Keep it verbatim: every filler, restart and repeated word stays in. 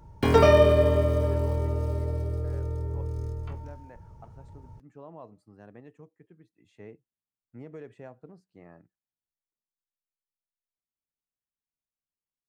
Problemle arkadaşlığı bitirmiş olamaz mısınız? Yani bence çok kötü bir şey. Niye böyle bir şey yaptınız ki yani?